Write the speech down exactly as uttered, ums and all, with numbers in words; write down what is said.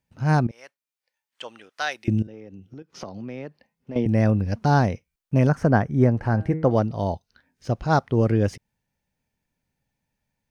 ห้าเมตรจมอยู่ใต้ดินเลนลึกสองเมตรในแนวเหนือใต้ในลักษณะเอียงทางทิศตะวันออกสภาพตัวเรือ